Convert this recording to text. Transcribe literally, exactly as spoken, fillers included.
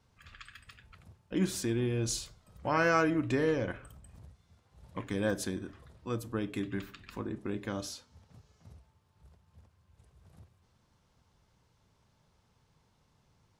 Are you serious? Why are you there? Okay, that's it. Let's break it before they break us.